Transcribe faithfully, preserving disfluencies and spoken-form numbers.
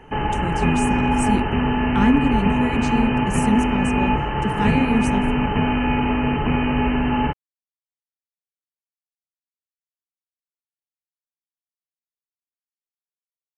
towards yourself. So you, I'm going to encourage you as soon as possible to fire yourself